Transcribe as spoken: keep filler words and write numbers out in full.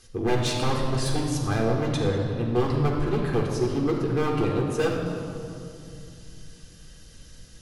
But when she gave him a sweet smile in return and made him a pretty curtsy, he looked at her again and said,